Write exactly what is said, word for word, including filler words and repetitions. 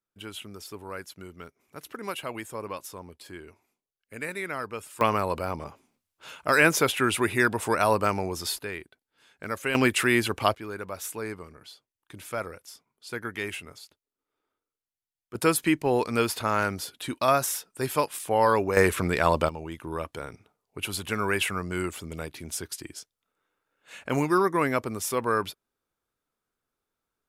just from the civil rights movement. That's pretty much how we thought about Selma, too. And Andy and I are both from Alabama. Our ancestors were here before Alabama was a state, and our family trees are populated by slave owners, Confederates, segregationists. But those people in those times, to us, they felt far away from the Alabama we grew up in, which was a generation removed from the nineteen sixties. And when we were growing up in the suburbs,